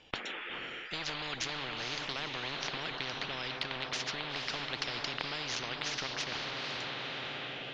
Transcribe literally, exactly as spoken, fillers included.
Even more generally, labyrinth might be applied to an extremely complicated maze-like structure.